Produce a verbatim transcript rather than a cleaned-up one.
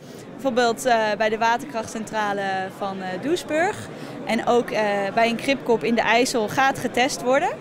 Bijvoorbeeld uh, bij de waterkrachtcentrale van uh, Doesburg en ook uh, bij een kribkop in de IJssel gaat getest worden.